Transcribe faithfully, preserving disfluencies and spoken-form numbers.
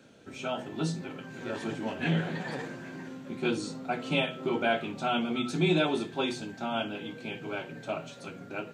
Shelf and listen to it, if that's what you want to hear. Because I can't go back in time. I mean, to me, that was a place in time that you can't go back and touch. It's like that.